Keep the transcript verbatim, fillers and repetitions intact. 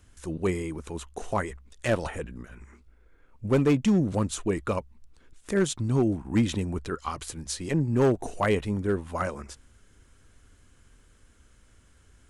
the way with those quiet, addle-headed men. When they do once wake up, there's no reasoning with their obstinacy and no quieting their violence.